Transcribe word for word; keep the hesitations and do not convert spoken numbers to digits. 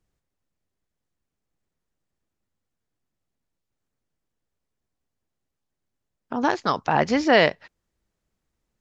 Oh, that's not bad, is it?